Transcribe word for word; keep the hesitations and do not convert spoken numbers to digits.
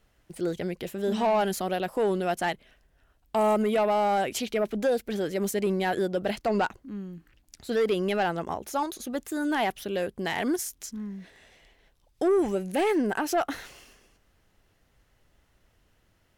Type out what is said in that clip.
inte lika mycket. För vi mm. har en sån relation nu att så här, ja men jag var, shit, jag var på dejt precis, jag måste ringa Ida och berätta om det. Mm. Så vi ringer varandra om allt sånt. Så Bettina är absolut närmst. Mm. Oh, vän, alltså...